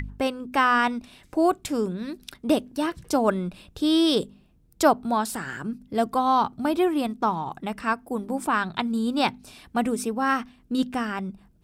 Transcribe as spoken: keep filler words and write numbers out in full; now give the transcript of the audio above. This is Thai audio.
เป็นการพูดถึงเด็กยากจนที่จบม.สาม แล้วก็ไม่ได้เรียนต่อนะคะคุณผู้ฟังอันนี้เนี่ยมาดูซิว่ามีการ